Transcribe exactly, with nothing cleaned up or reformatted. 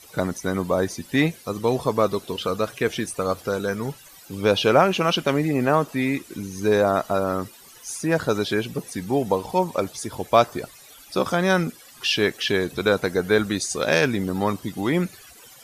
כאן אצלנו ב-איי סי טי. אז ברוך הבא דוקטור שדך, כיף שהצטרפת אלינו. והשאלה הראשונה שתמיד עניינה אותי זה השיח הזה שיש בציבור ברחוב על פסיכופתיה. לצורך העניין, כש, כש, אתה יודע, אתה גדל בישראל עם המון פיגועים,